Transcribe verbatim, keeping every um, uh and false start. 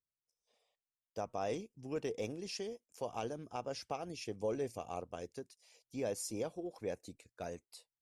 Dabei wurde englische, vor allem aber spanische Wolle verarbeitet, die als sehr hochwertig galt.